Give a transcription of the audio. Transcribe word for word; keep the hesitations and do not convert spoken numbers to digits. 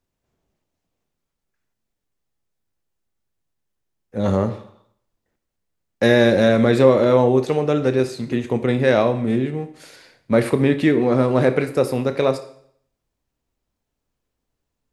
Aham. É, é, mas é é uma outra modalidade assim que a gente compra em real mesmo, mas ficou meio que uma, uma representação daquela.